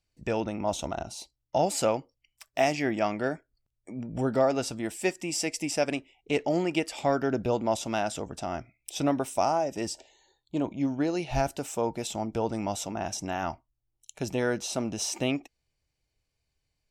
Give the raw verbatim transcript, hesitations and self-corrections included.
building muscle mass. Also, as you're younger, regardless of your fifty, sixty, seventy, it only gets harder to build muscle mass over time. So number five is, you know, you really have to focus on building muscle mass now, because there are some distinct